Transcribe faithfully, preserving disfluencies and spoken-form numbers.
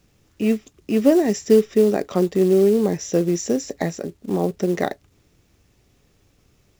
if even I still feel like continuing my services as a mountain guide